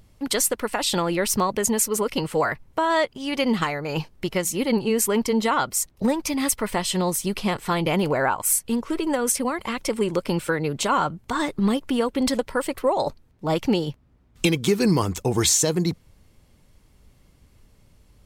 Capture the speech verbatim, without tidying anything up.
Just the professional your small business was looking for. But you didn't hire me because you didn't use LinkedIn Jobs. LinkedIn has professionals you can't find anywhere else, including those who aren't actively looking for a new job, but might be open to the perfect role, like me. In a given month, over seventy